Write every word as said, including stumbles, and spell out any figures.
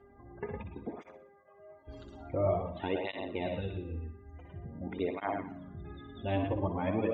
ก็ใช้แทนแก๊สได้เลยโอเคมากแรงทนกฎหมายด้วย